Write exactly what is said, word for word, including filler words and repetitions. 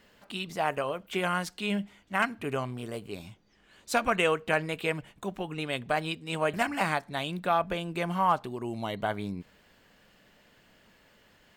Képzeld, Csihanszkim, nem tudom, mi legyen. Szabad-e ottan nekem kopogni meg benyitni, vagy nem lehetne inkább engem hátulról majd bevinni?